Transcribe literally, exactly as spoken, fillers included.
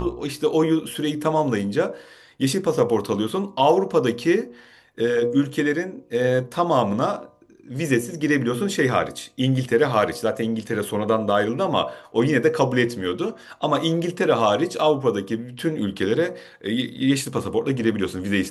işte o süreyi tamamlayınca yeşil pasaport alıyorsun. Avrupa'daki e, ülkelerin e, tamamına vizesiz girebiliyorsun, şey hariç. İngiltere hariç. Zaten İngiltere sonradan da ayrıldı ama o yine de kabul etmiyordu. Ama İngiltere hariç Avrupa'daki bütün ülkelere e, yeşil pasaportla girebiliyorsun. Vize